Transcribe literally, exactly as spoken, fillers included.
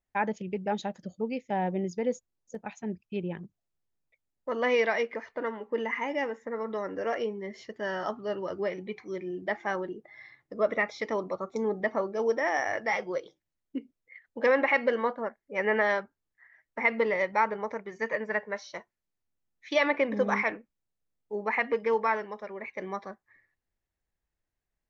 قاعده في البيت بقى مش عارفه تخرجي، فبالنسبه لي الصيف احسن بكتير يعني. والله رأيك يحترم وكل حاجة، بس أنا برضو عند رأيي إن الشتاء أفضل، وأجواء البيت والدفا والأجواء بتاعة الشتاء والبطاطين والدفا والجو ده، ده أجوائي. وكمان بحب المطر، يعني أنا بحب ال- بعد المطر بالذات أنزل أتمشى في أماكن بتبقى امم. حلو. وبحب الجو بعد المطر وريحة المطر.